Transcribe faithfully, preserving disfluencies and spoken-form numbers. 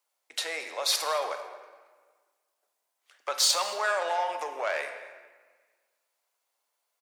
T, let's throw it. But somewhere along the way,